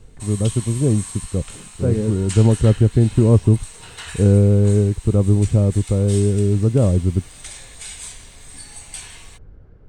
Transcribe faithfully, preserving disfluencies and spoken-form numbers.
że da się to zmienić szybko. Tak jest. Demokracja pięciu osób, e, która by musiała tutaj e, zadziałać, żeby